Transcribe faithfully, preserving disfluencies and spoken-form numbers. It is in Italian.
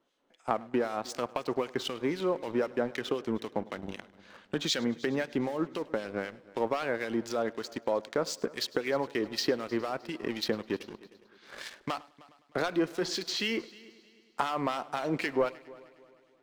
abbia strappato qualche sorriso o vi abbia anche solo tenuto compagnia. Noi ci siamo impegnati molto per provare a realizzare questi podcast e speriamo che vi siano arrivati e vi siano piaciuti. Ma Radio F S C ama anche guardare